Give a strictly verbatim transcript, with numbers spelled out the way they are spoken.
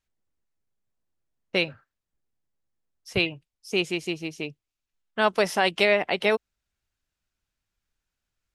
Sí, sí, sí, sí, sí, sí, sí. No, pues hay que, hay que